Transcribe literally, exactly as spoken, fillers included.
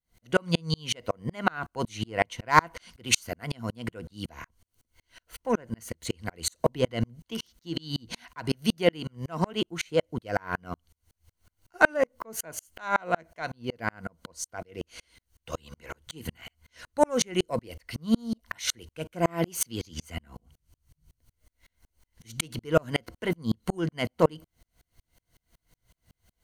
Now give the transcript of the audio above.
v domnění, že to nemá podžírač rád, když se na něho někdo dívá. V poledne se přihnali s obědem dychtiví, aby viděli, mnoholi už je uděláno. Ale kosa stála, kam ji ráno postavili. To jim bylo divné. Položili oběd k ní a šli ke králi s vyřízenou. Vždyť bylo hned první půl dne tolik